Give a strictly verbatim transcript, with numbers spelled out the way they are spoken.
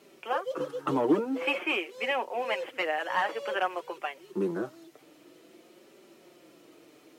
Clar? Amb algun? Sí, sí, vine un moment, espera, ara s'hi posarà el meu company. Vinga.